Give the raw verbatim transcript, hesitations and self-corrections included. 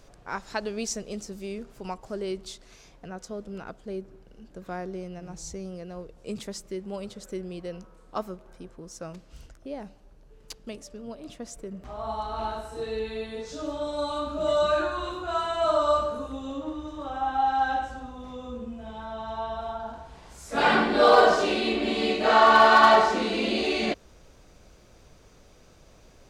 I've had a recent interview for my college, and I told them that I played the violin and I sing, and they were interested, more interested in me than other people. So, yeah, makes me more interesting.